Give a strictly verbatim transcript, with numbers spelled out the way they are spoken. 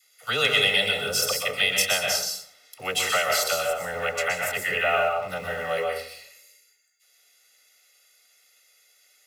really getting into this, like, it made sense, the witch trial stuff, and we were, like, trying to figure it out, and then we were like,